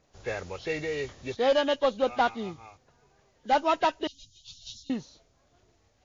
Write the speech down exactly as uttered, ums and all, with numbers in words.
Ferbo. Say the... Say the Mekos Dotaki. That one tactic is.